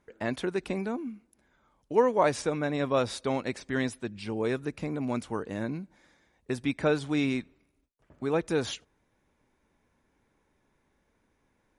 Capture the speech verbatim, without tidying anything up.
enter the kingdom, or why so many of us don't experience the joy of the kingdom once we're in, is because we we like to